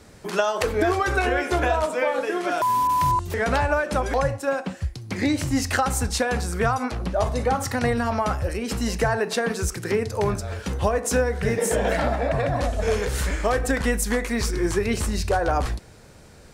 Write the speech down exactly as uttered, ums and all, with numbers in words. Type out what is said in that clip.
Laufen. Du mit der Hütte Nein, Leute, heute richtig krasse Challenges. Wir haben auf den ganzen Kanälen haben wir richtig geile Challenges gedreht und heute geht's heute geht's wirklich richtig geil ab.